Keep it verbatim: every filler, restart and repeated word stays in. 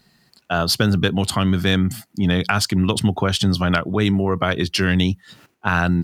uh, spend a bit more time with him, you know, ask him lots more questions, find out way more about his journey. And